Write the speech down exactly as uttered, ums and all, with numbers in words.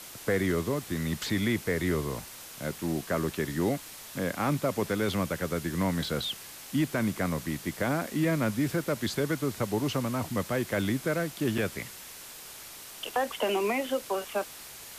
περίοδο, την υψηλή περίοδο ε, του καλοκαιριού, ε, αν τα αποτελέσματα κατά τη γνώμη σας ήταν ικανοποιητικά ή αν αντίθετα πιστεύετε ότι θα μπορούσαμε να έχουμε πάει καλύτερα και γιατί? Κοιτάξτε, νομίζω πως